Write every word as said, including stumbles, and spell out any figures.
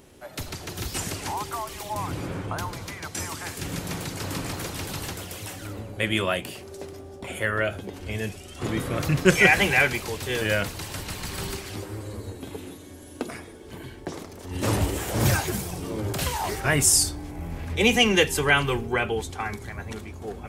Maybe like Hera painted would be fun. Yeah, I think that would be cool too. Yeah. Nice. Anything that's around the Rebels time frame, I think would be cool.